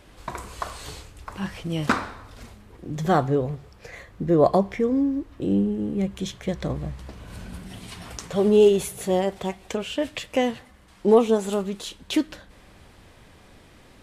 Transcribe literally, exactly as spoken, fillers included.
Pachnie. Dwa było. Było opium i jakieś kwiatowe. To miejsce tak troszeczkę można zrobić ciut